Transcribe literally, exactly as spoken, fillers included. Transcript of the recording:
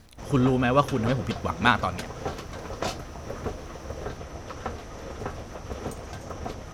คุณรู้ไหมว่าคุณทำให้ผมผิดหวังมากตอนนี้